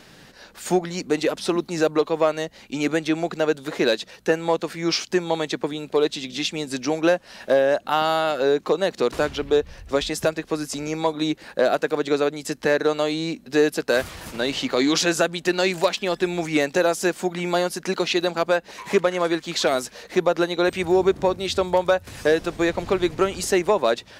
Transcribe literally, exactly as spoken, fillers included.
Fugli będzie absolutnie zablokowany i nie będzie mógł nawet wychylać. Ten Mołotow już w tym momencie powinien polecieć gdzieś między dżunglę e, a e, konektor, tak, żeby właśnie z tamtych pozycji nie mogli e, atakować go zawodnicy Terro, no i e, C T, no i Hiko już zabity, no i właśnie o tym mówiłem. Teraz e, Fugli mający tylko siedem H P chyba nie ma wielkich szans. Chyba dla niego lepiej byłoby podnieść tą bombę, e, to jakąkolwiek broń i sejwować,